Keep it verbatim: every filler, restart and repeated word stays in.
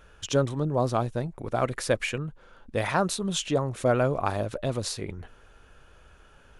This gentleman was, I think, without exception, the handsomest young fellow I have ever seen.